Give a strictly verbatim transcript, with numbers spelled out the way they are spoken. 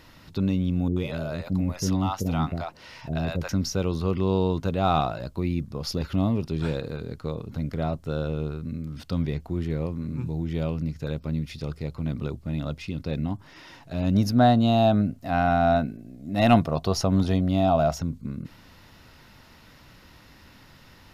to není můj jako moje silná stránka. Eh, tak jsem se rozhodl teda jako jí poslechnout, protože jako tenkrát eh, v tom věku, že jo, bohužel některé paní učitelky jako nebyly úplně nejlepší, no to je jedno. Eh, nicméně eh, nejenom proto samozřejmě, ale já jsem